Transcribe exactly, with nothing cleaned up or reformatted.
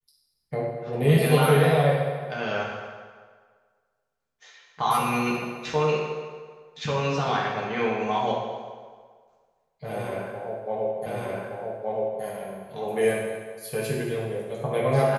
ครับวันนี้ชวนคุยเรื่องอะไรเออตอนช่วงช่วงสมัยผมอยู่ม .หก อ่าฮะมหกมหกอ่าฮะมหกมหกอ่าโรงเรียนใช้ชีวิตในโรงเรียนแล้วทำอะไรบ้างคใช่รับ